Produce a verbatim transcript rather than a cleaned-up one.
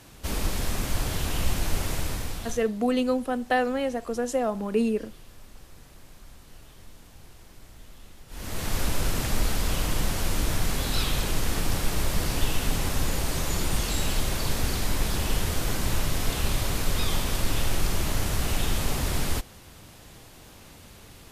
Hacer bullying a un fantasma y esa cosa se va a morir.